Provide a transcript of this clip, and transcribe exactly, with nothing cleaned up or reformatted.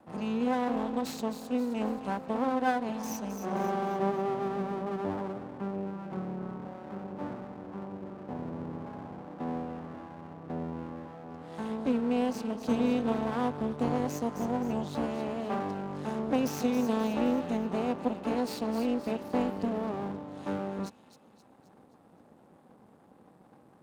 Mi alma no sofrimento adorarei, Senhor. E mesmo que não aconteça do meu jeito, me ensina a entender porque sou imperfeito.